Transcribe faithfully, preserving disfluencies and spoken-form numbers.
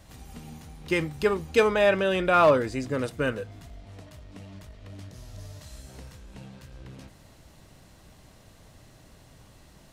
Give, give, give a man a million dollars, he's gonna spend it.